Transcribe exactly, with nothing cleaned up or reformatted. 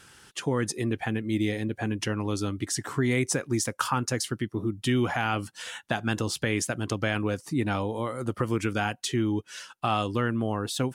towards independent media, independent journalism, because it creates at least a context for people who do have that mental space, that mental bandwidth, you know, or the privilege of that to uh, learn more. So